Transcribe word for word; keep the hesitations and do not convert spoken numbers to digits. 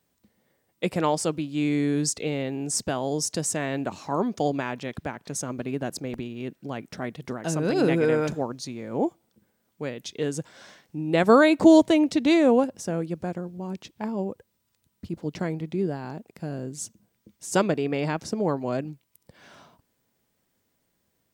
It can also be used in spells to send harmful magic back to somebody that's maybe like tried to direct something Ooh. negative towards you, which is never a cool thing to do. So you better watch out, people trying to do that, because somebody may have some wormwood.